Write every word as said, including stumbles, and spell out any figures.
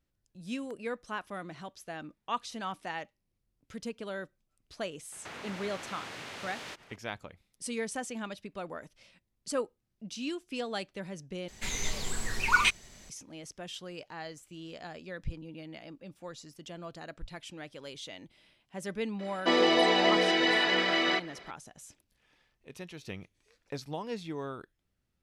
you your platform helps them auction off that particular place in real time, correct? Exactly. So you're assessing how much people are worth. So do you feel like there has been recently, especially as the uh, European Union enforces the General Data Protection Regulation, has there been more obstacles in this process? It's interesting. As long as you're